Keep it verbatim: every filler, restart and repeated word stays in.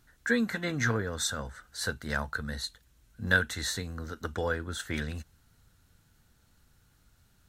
"Drink and enjoy yourself," said the alchemist, noticing that the boy was feeling